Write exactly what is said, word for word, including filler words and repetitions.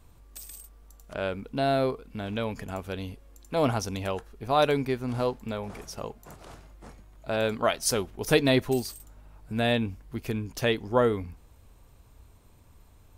Um, no, no, no one can have any. No one has any help. If I don't give them help, no one gets help. Um, right, so we'll take Naples, and then we can take Rome.